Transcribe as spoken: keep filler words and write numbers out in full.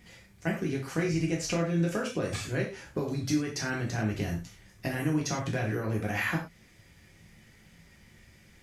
frankly, you're crazy to get started in the first place, right? But we do it time and time again. And I know we talked about it earlier, but I have